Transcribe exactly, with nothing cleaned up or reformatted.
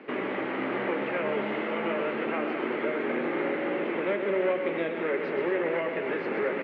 hotels. Oh no, that's a hospital. We're not going to walk in that direction. We're going to walk in this direction.